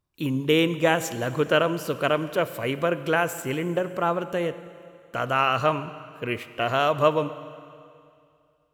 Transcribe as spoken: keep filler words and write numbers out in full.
Indane gas लघुतरं सुकरं च fibre glass cylinder प्रावर्तयत् तदा अहं हृष्टः अभवम्।